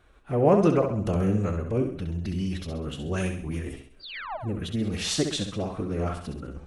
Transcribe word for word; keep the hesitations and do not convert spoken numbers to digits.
I wandered up and down and about Dundee till I was leg weary, and it was nearly six o'clock in the afternoon.